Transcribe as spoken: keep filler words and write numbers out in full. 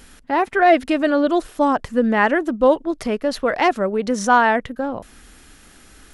After I have given a little thought to the matter, the boat will take us wherever we desire to go.